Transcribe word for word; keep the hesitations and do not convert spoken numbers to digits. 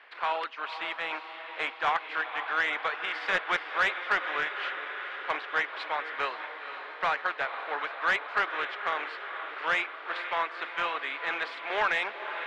college receiving a doctorate degree, but he said with great privilege comes great responsibility. You've probably heard that before. With great privilege comes great responsibility. And this morning,